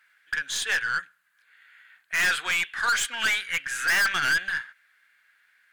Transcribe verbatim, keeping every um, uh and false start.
consider as we personally examine